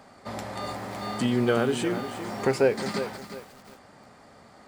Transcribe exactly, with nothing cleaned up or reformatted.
Do you know how to shoot? Press X.